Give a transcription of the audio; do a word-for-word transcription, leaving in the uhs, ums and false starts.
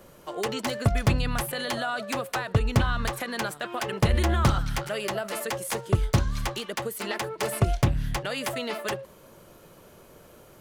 All these niggas be ringing my cellular. You a five, don't you know I'm a ten and I step up them dead enough. Know you love it, sucky sucky. Eat the pussy like a pussy. Know you feeling for the